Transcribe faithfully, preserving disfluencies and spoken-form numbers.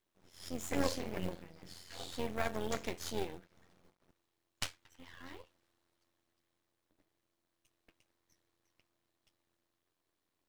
She said she would, she'd rather look at you. Say hi.